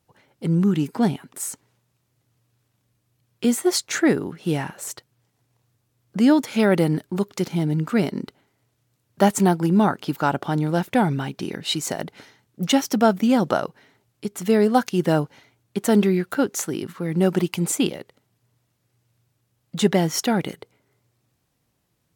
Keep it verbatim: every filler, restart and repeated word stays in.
and moody glance. "Is this true?" he asked. The old harridan looked at him and grinned. "That's an ugly mark you've got upon your left arm, my dear," she said, "just above the elbow. It's very lucky, though. It's under your coat sleeve, where nobody can see it." Jabez started.